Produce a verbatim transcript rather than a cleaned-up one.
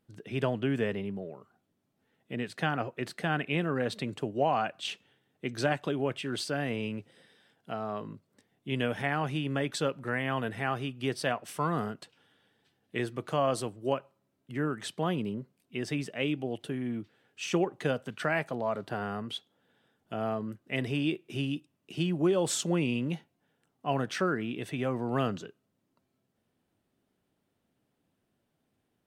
he don't do that anymore. And it's kind of it's kind of interesting to watch exactly what you're saying, um, you know, how he makes up ground and how he gets out front is because of what you're explaining, is he's able to shortcut the track a lot of times, um, and he he he will swing on a tree if he overruns it.